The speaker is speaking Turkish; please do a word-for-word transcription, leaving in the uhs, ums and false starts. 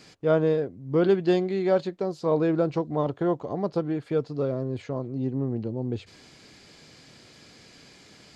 Yani böyle bir dengeyi gerçekten sağlayabilen çok marka yok ama tabii fiyatı da yani şu an yirmi milyon on beş